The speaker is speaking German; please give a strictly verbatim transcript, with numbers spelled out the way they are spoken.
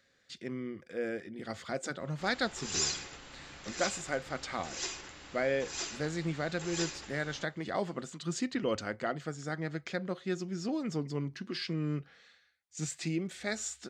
im, äh, in ihrer Freizeit auch noch weiterzubilden. Und das ist halt fatal. Weil, wer sich nicht weiterbildet, ja, der steigt nicht auf. Aber das interessiert die Leute halt gar nicht, weil sie sagen, ja, wir klemmen doch hier sowieso in so, so einem typischen System fest.